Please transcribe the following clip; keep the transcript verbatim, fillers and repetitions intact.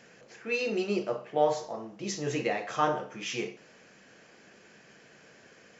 Three minute applause on this music that I can't appreciate.